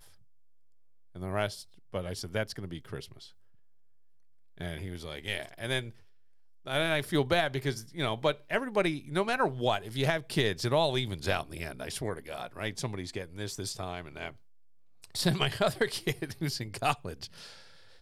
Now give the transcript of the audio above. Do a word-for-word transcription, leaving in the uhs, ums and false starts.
And the rest, but I said, that's going to be Christmas. And he was like, yeah. And then, and then I feel bad because, you know, but everybody, no matter what, if you have kids, it all evens out in the end. I swear to God, right? Somebody's getting this this time and that. So my other kid who's in college,